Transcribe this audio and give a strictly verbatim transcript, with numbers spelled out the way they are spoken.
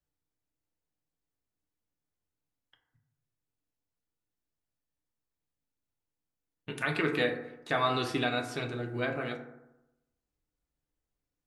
Anche perché chiamandosi la nazione della guerra, mi-